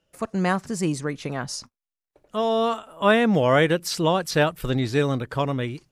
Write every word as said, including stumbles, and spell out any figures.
foot and mouth disease reaching us? Oh, I am worried. It's lights out for the New Zealand economy.